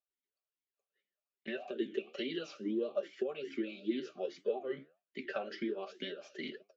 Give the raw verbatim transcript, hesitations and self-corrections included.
After the dictator's rule of forty-three years was over, the country was devastated.